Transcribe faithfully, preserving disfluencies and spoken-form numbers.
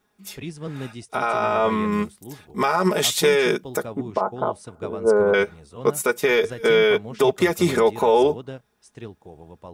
A mám ešte takú backup, že v podstate do piatich rokov